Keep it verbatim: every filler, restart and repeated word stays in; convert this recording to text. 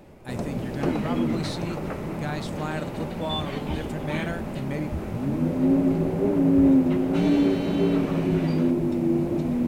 I think you're going to probably see guys fly out of the football in a little different manner, and maybe